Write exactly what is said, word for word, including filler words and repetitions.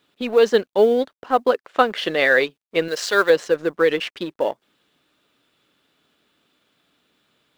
He was an old public functionary in the service of the British people.